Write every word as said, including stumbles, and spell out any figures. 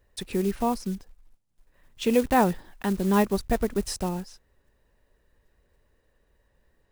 securely fastened. She looked out, and the night was peppered with stars.